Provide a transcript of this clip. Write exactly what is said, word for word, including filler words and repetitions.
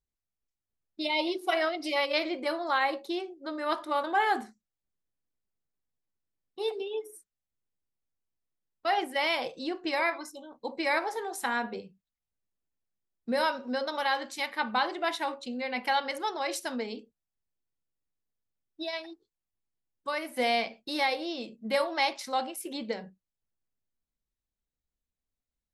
E aí foi onde aí ele deu um like no meu atual namorado. E nisso. Pois é, e o pior você não, o pior você não sabe. Meu, meu namorado tinha acabado de baixar o Tinder naquela mesma noite também. E aí, pois é, e aí deu um match logo em seguida.